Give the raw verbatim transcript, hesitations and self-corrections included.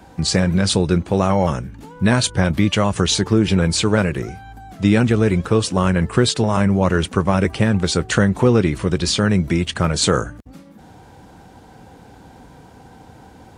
Sand nestled in Palawan, Naspan Beach offers seclusion and serenity. The undulating coastline and crystalline waters provide a canvas of tranquility for the discerning beach connoisseur.